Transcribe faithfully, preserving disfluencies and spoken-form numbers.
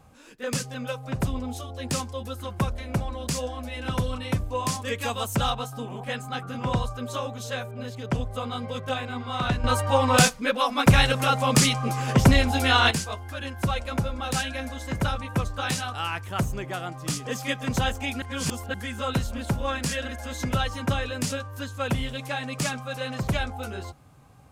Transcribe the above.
Der mit dem Löffel zu nem Shooting kommt, du bist so fucking monoton wie ne Uniform. Dicker, was laberst du? Du kennst Nackte nur aus dem Showgeschäft. Nicht gedruckt, sondern drückt deine mal in das Pornoheft. Mir braucht man keine Plattform bieten, ich nehm sie mir einfach. Für den Zweikampf im Alleingang, du stehst da wie versteinert. Ah, krass, ne Garantie. Ich geb den Scheiß Gegner, wie soll ich mich freuen, während ich zwischen Leichenteilen sitze? Ich verliere keine Kämpfe, denn ich kämpfe nicht.